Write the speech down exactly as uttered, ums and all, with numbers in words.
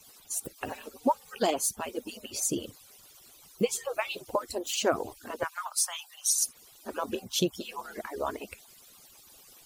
more or less by the B B C. This is a very important show, and I'm not saying this, I'm not being cheeky or ironic.